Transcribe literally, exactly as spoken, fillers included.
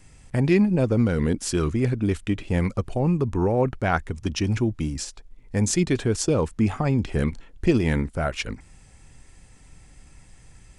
And in another moment Sylvia had lifted him upon the broad back of the gentle beast, and seated herself behind him, pillion fashion.